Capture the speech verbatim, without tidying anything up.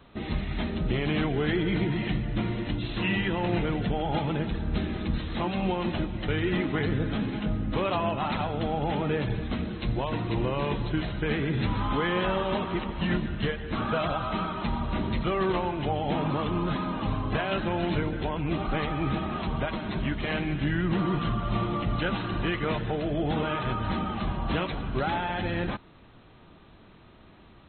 Anyway, she only wanted someone to play with, but all I wanted was love to say, well, if you get the, the wrong woman, there's only one thing that you can do. Just dig a hole and jump right in.